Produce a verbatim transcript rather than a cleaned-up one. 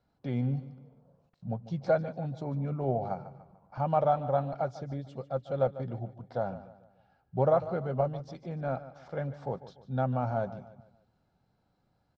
teng mokitlane o ntse o nyoloha ha marangrang a tshebetso a tswela pele ho putlama. Borakgwebo ba metse ena Frankfurt na Mahadi